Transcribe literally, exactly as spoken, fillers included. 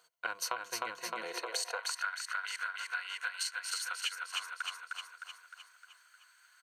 And something intimidating steps, steps, steps, even the naiveness of such a